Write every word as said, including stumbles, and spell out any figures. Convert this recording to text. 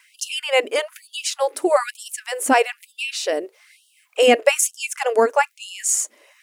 entertaining an informational tour with ease of insight information. And basically it's going to work like this.